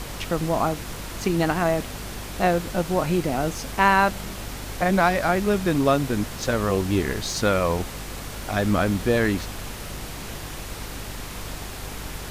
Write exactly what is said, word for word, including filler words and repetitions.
from what I've seen and heard of, of what he does. Um, and I, I lived in London several years, so I'm I'm very